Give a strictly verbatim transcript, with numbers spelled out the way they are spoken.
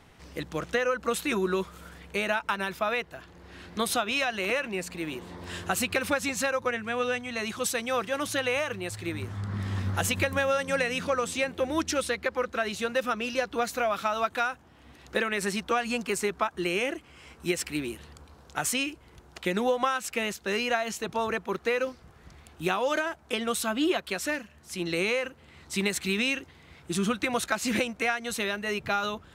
El portero del prostíbulo era analfabeta. No sabía leer ni escribir. Así que él fue sincero con el nuevo dueño y le dijo: Señor, yo no sé leer ni escribir. Así que el nuevo dueño le dijo: lo siento mucho, sé que por tradición de familia tú has trabajado acá, pero necesito a alguien que sepa leer y escribir. Así que no hubo más que despedir a este pobre portero, y ahora él no sabía qué hacer, sin leer, sin escribir, y sus últimos casi veinte años se habían dedicado